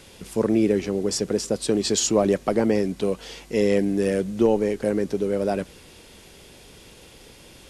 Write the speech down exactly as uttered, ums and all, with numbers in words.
fornire, diciamo, queste prestazioni sessuali a pagamento, eh, dove chiaramente doveva dare